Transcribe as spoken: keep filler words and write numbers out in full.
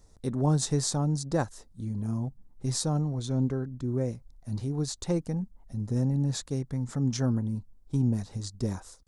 It was his son's death, you know. His son was under Douai, and he was taken, and then in escaping from Germany he met his death.